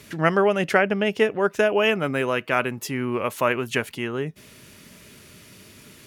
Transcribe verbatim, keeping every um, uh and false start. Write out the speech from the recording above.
Remember when they tried to make it work that way and then they like got into a fight with Jeff Keighley?